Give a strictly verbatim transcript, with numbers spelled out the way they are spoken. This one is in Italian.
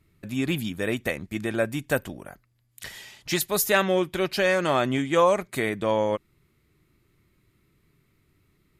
di rivivere i tempi della dittatura. Ci spostiamo oltreoceano a New York e do